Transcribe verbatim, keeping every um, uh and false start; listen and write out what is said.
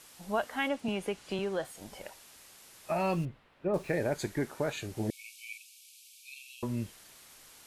What kind of music do you listen to? Um, okay, that's a good question. Um,